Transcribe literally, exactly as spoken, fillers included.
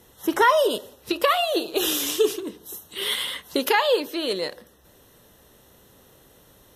Fica aí, fica aí. Fica aí, filha.